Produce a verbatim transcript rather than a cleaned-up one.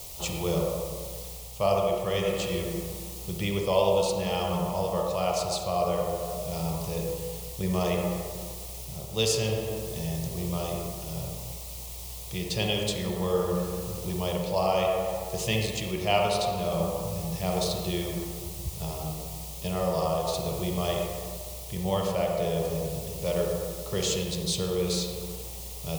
that you will. Father, we pray that you would be with all of us now and all of our classes, Father, um, that we might uh, listen and we might uh, be attentive to your word. We might apply the things that you would have us to know and have us to do um, in our lives so that we might be more effective and better Christians in service uh,